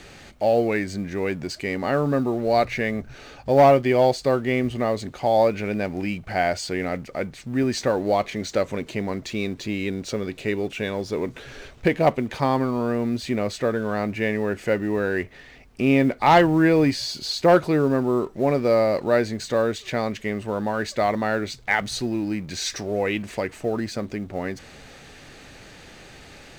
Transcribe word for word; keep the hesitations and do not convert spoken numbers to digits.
always enjoyed this game. I remember watching a lot of the All-Star games when I was in college. I didn't have League Pass, so you know I'd, I'd really start watching stuff when it came on T N T and some of the cable channels that would pick up in common rooms, you know, starting around January, February. And I really starkly remember one of the Rising Stars Challenge games where Amari Stoudemire just absolutely destroyed for like forty-something points.